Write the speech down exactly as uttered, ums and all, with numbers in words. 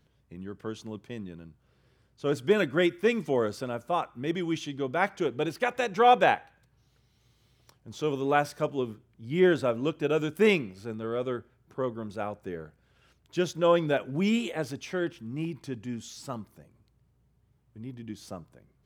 in your personal opinion. And so it's been a great thing for us, and I've thought maybe we should go back to it, but it's got that drawback. And so over the last couple of years, I've looked at other things, and there are other programs out there. Just knowing that we as a church need to do something. We need to do something.